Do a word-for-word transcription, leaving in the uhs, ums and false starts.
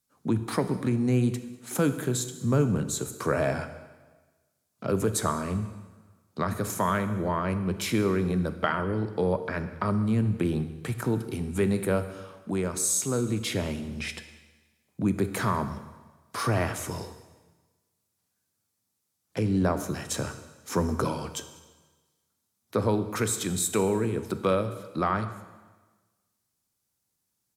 We probably need focused moments of prayer. Over time, like a fine wine maturing in the barrel or an onion being pickled in vinegar, we are slowly changed. We become prayerful. A love letter from God. The whole Christian story of the birth, life,